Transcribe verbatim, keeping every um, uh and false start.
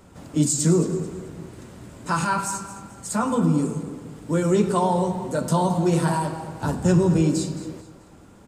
It's true. Perhaps some of you will recall the talk we had at Pebble Beach